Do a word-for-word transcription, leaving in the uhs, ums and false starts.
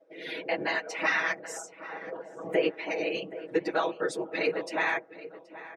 And that tax they pay, the developers will pay the tax